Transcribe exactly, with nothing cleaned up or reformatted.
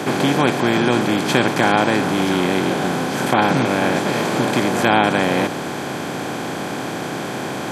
L'obiettivo è quello di cercare di far utilizzare